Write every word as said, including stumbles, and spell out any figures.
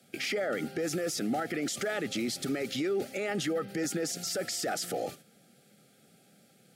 sharing business and marketing strategies to make you and your business successful.